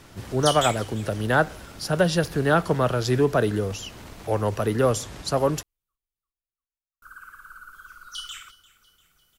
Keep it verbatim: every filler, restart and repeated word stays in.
Una vegada contaminat, s'ha de gestionar com a residu perillós, o no perillós, segons